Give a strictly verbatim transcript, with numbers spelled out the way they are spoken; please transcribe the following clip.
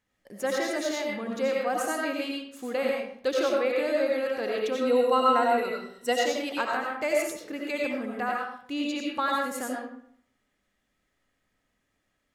जशें जशें म्हणजे वर्सां गेलीं फुडें तश्यो वेगळ्यो वेगळ्यो तरेच्यो येवपाक लागल्यो जशें की आतां टेस्ट क्रिकेट म्हणटा ती जी पांच दिसांक